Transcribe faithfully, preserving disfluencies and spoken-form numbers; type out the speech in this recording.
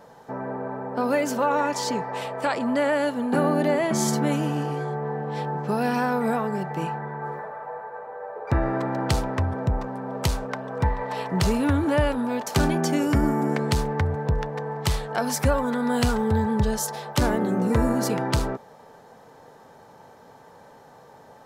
Always watched you, thought you never noticed me. Boy, how wrong I'd be. Do you remember twenty-two? I was going on my own and just trying to lose you.